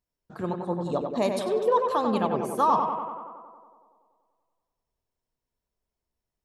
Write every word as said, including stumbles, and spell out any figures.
그러면 거기 옆에 청기화타운이라고 있어.